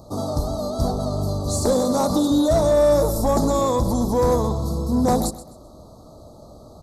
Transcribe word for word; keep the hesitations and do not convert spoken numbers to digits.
Σε ένα τηλέφωνο που πω να